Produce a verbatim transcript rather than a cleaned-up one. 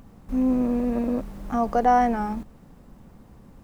อืมเอาก็ได้นะ